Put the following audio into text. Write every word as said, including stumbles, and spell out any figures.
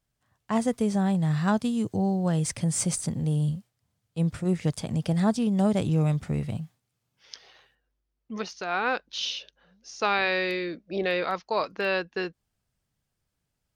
As a designer, how do you always consistently improve your technique, and how do you know that you're improving? Research. So, you know, I've got the the